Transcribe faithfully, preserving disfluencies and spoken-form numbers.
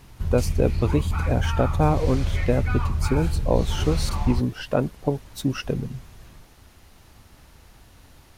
dass der Berichterstatter und der Petitionsausschuss diesem Standpunkt zustimmen.